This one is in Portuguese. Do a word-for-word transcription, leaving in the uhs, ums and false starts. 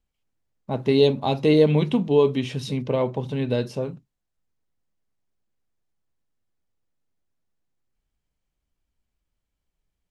A T I é, a T I é muito boa, bicho, assim, pra oportunidade, sabe?